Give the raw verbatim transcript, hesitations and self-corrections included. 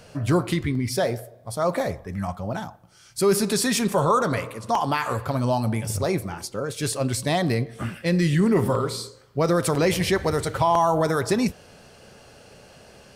You're keeping me safe. I'll say, okay, then you're not going out. So it's a decision for her to make. It's not a matter of coming along and being a slave master. It's just understanding in the universe, whether it's a relationship, whether it's a car, whether it's anything.